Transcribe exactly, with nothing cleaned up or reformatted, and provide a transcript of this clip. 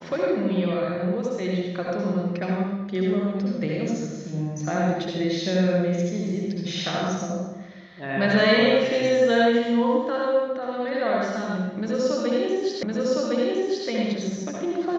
Foi ruim, eu eu não gostei de ficar tomando, porque é uma pílula muito densa, assim, sabe, te deixa meio esquisito, inchado, sabe. Mas É, aí eu fiz exame de novo, estava estava melhor, sabe. Mas eu sou bem resistente mas eu sou bem resistente, assim, só que tem que